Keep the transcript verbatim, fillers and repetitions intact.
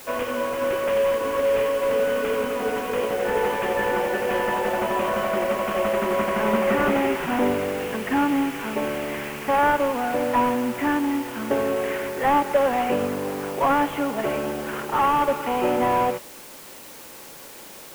Wash away all the pain I